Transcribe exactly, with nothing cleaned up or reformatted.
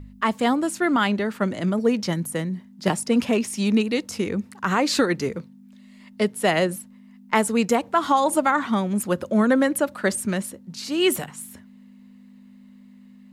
I found this reminder from Emily Jensen, just in case you need it too. I sure do. It says, as we deck the halls of our homes with ornaments of Christmas, Jesus